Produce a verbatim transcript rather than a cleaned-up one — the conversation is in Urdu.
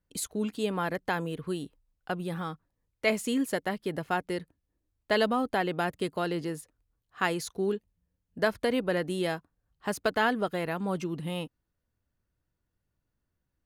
اسکول کی عمارت تعمیر ہوئی اب یہاں تحصیل سطح کے دفاتر، طلباء و طالبات کے کالجز، ہائی اسکول، دفتر بلدیہ، ہسپتال وغیرہ موجود ہیں ۔